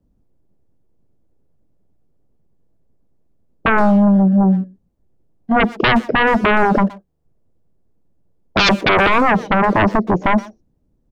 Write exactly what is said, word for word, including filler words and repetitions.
Quizás